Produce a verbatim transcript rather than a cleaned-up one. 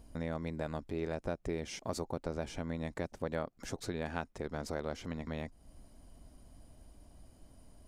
a mindennapi életet és azokat az eseményeket, vagy a sokszor ilyen háttérben zajló események, melyek